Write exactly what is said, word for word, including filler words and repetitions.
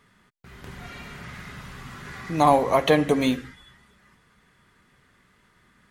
Now attend to me.